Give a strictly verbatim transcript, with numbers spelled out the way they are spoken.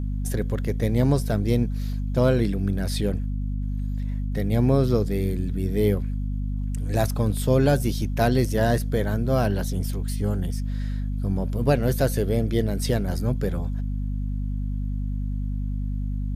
porque teníamos también toda la iluminación, teníamos lo del video, las consolas digitales ya esperando a las instrucciones, como bueno, estas se ven bien ancianas, ¿no? Pero